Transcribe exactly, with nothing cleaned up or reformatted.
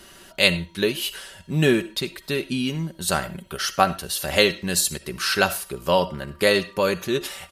Endlich nötigte ihn sein gespanntes Verhältnis mit dem schlaff gewordenen Geldbeutel